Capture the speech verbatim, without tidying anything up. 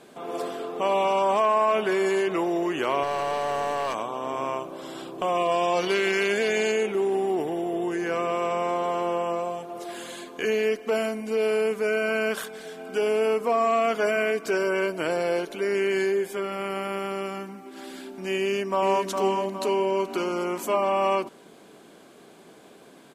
Alleluia, Alleluia. Ik ben de weg, de waarheid en het leven. Niemand komt tot de Vader